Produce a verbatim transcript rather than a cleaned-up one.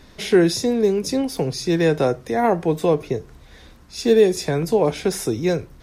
是心灵惊悚系列的第二部作品，系列前作是死印，